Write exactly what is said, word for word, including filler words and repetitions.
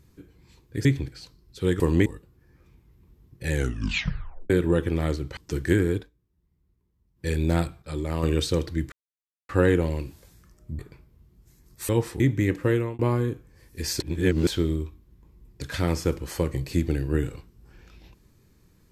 They're seeking this. So they go for me. And they recognize the good and not allowing yourself to be preyed on. So for being preyed on by it, it's into the concept of fucking keeping it real.